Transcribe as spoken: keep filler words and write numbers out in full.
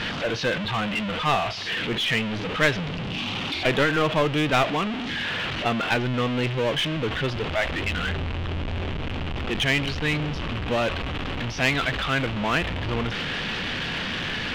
at a certain time in the past, which changes the present. I don't know if I'll do that one um, as a non-lethal option because of the fact that, you know, it changes things, but in saying it, I kind of might, because I want to